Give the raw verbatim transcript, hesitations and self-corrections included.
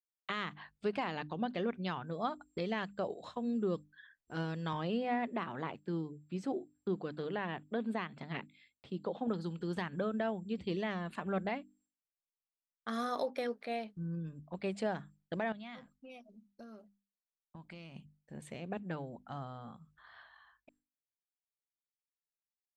À, với cả là có một cái luật nhỏ nữa, đấy là cậu không được ờ, nói à, đảo lại từ. Ví dụ từ của tớ là đơn giản chẳng hạn, thì cậu không được dùng từ giản đơn đâu, như thế là phạm luật đấy. À, ok ok. Ừ, ok chưa? Tớ bắt đầu nhá. Ok. Ừ. Ok, tớ sẽ bắt đầu ở